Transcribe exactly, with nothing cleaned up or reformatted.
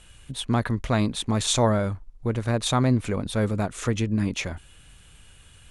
My complaints, my sorrow, would have had some influence over that frigid nature.